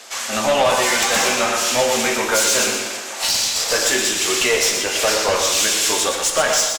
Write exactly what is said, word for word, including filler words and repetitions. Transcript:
And the whole idea is that when the molten metal goes in, that turns into a gas and just vaporizes and goes up the space.